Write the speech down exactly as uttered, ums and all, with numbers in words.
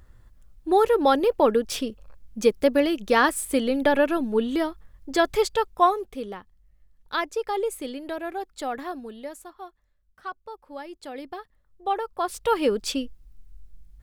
ମୋର ମନେପଡ଼ୁଛି, ଯେତେବେଳେ ଗ୍ୟାସ୍ ସିଲିଣ୍ଡରର ମୂଲ୍ୟ ଯଥେଷ୍ଟ କମ୍ ଥିଲା। ଆଜିକାଲି ସିଲିଣ୍ଡରର ଚଢ଼ା ମୂଲ୍ୟ ସହ ଖାପ ଖୁଆଇ ଚଳିବା ବଡ଼ କଷ୍ଟ ହେଉଛି।